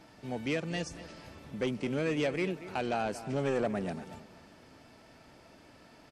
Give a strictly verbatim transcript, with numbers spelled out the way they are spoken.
Como viernes veintinueve de abril a las nueve de la mañana.